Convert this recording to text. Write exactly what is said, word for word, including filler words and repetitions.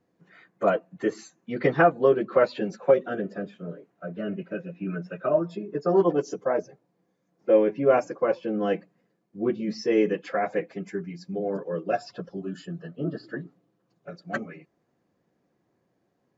But this, you can have loaded questions quite unintentionally. Again, because of human psychology, it's a little bit surprising. So if you ask a question like, would you say that traffic contributes more or less to pollution than industry? That's one way.